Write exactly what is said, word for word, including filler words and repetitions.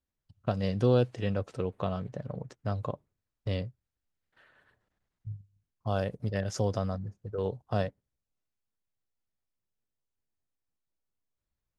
かね、どうやって連絡取ろうかな、みたいな思って、なんか、ね、はい、みたいな相談なんですけど、はい。